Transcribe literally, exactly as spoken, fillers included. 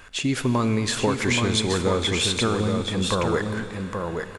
Chief among these fortresses were those of Stirling and Berwick.